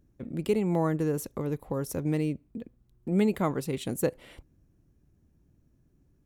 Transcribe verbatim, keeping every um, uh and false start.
be getting more into this over the course of many, many conversations that